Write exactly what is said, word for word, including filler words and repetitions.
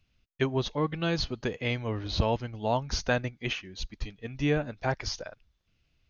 It was organized with the aim of resolving long-standing issues between India and Pakistan.